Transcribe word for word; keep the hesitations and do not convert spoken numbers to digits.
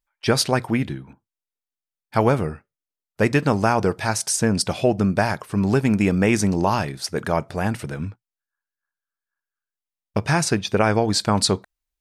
just like we do. However, they didn't allow their past sins to hold them back from living the amazing lives that God planned for them. A passage that I've always found so